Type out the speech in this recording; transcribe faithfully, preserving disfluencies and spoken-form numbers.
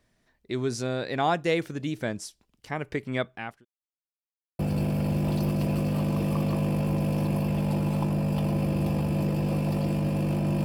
It was uh, an odd day for the defense, kind of picking up after.